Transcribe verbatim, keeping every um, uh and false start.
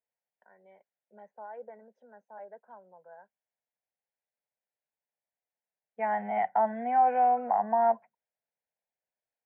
Yani mesai benim için mesaide kalmalı. Yani anlıyorum ama